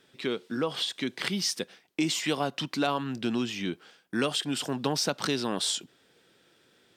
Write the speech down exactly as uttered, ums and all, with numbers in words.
que lorsque Christ essuiera toute larme de nos yeux, lorsque nous serons dans sa présence,